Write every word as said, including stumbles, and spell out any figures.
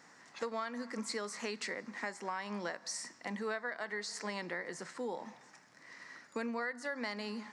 The one who conceals hatred has lying lips, and whoever utters slander is a fool. When words are many,